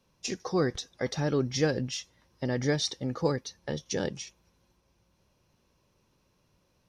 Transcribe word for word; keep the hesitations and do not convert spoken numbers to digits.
To court are titled "Judge" and addressed in court as "Judge".